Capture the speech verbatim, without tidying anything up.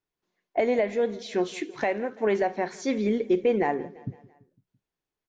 Elle est la juridiction suprême pour les affaires civiles et pénales.